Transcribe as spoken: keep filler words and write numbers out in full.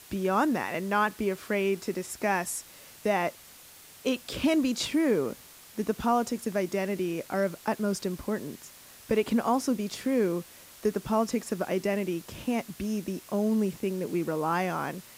beyond that and not be afraid to discuss that it can be true that the politics of identity are of utmost importance, but it can also be true that the politics of identity can't be the only thing that we rely on